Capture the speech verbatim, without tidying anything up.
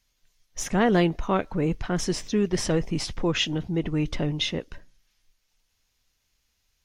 Skyline Parkway passes through the southeast portion of Midway Township.